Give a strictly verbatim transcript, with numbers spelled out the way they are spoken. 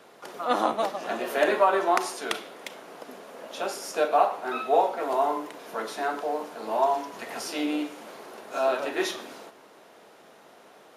And if anybody wants to, just step up and walk along, for example, along the Cassini uh, division.